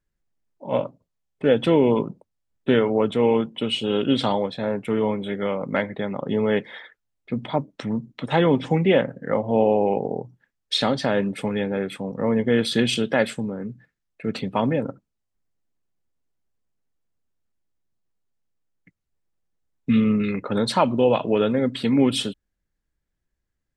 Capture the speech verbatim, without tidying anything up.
呃，对，就对我就就是日常，我现在就用这个 Mac 电脑，因为就它不不太用充电，然后想起来你充电再去充，然后你可以随时带出门，就挺方便的。嗯，可能差不多吧。我的那个屏幕尺